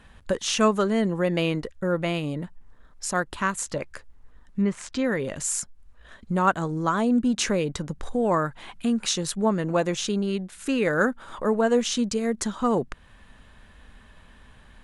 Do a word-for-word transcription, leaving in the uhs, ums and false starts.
but Chauvelin remained urbane, sarcastic, mysterious. Not a line betrayed to the poor, anxious woman whether she need fear or whether she dared to hope.